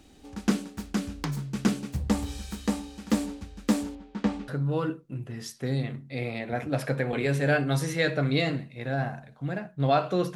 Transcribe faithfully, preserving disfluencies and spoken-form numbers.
Básquetbol de este, eh, las, las categorías eran, no sé si era también, era, ¿cómo era? Novatos,